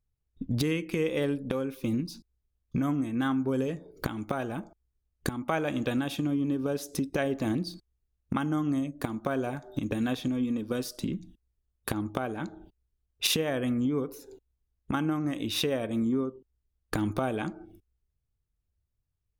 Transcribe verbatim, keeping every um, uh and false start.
J K L Dolphins nonge Nambole, Kampala, Kampala International University Titans manonge Kampala International University, Kampala, Sharing Youth manonge i Sharing Youth, Kampala,